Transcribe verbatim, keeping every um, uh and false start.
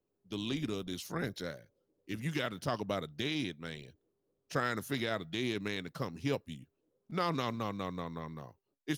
the leader of this franchise. If you got to talk about a dead man, trying to figure out a dead man to come help you. No, no, no, no, no, no, no. It's